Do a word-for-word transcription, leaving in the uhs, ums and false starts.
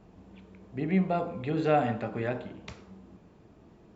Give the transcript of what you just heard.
Bibimbap Gyoza and Takoyaki